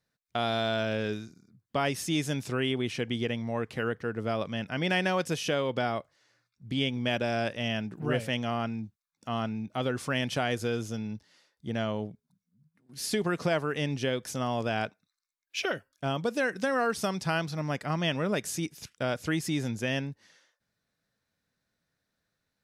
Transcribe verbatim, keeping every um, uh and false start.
Uh, by season three, we should be getting more character development. I mean, I know it's a show about being meta and riffing right. on on other franchises and, you know, super clever in jokes and all of that. Sure. Um, but there there are some times when I'm like, oh man, we're like se- th- uh, three seasons in.